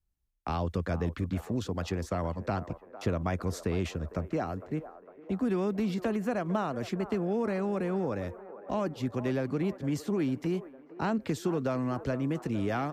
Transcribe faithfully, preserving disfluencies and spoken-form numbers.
AutoCAD è il più diffuso, ma ce ne stavano tanti, c'era MicroStation e tanti altri, in cui dovevo digitalizzare a mano, ci mettevo ore e ore e ore. Oggi con degli algoritmi istruiti, anche solo da una planimetria,